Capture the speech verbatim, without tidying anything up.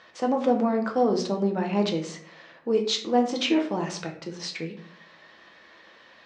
Some of them were enclosed only by hedges, which lends a cheerful aspect to the street.